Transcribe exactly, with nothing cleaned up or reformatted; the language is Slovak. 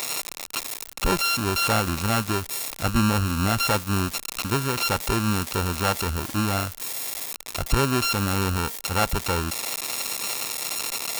Pestie stáli v rade, aby mohli nasadnúť, držať sa pevne toho zlatého ula a previesť sa na jeho rapotajúci.